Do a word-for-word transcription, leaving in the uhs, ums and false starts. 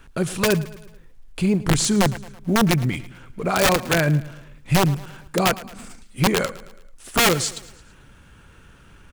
I fled. Cain pursued, wounded me, but I outran him, got here first.